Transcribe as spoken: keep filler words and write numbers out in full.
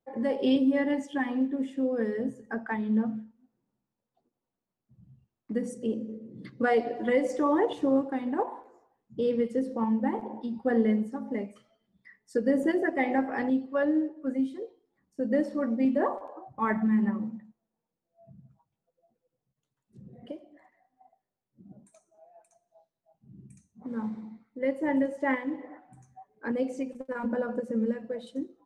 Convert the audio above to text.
The A here is trying to show is a kind of this A, while rest all show a kind of A which is formed by equal lengths of legs. So this is a kind of unequal position. So this would be the odd man out. Okay. Now let's understand a next example of the similar question.